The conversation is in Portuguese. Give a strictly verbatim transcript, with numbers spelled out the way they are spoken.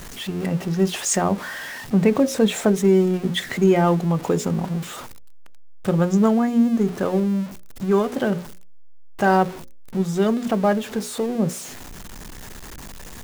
de a inteligência artificial não tem condições de fazer, de criar alguma coisa nova. Pelo menos não ainda, então... E outra, tá usando o trabalho de pessoas.